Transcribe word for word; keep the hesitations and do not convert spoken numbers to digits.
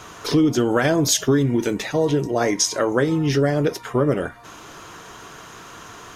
includes a round screen with intelligent lights arranged around its perimeter.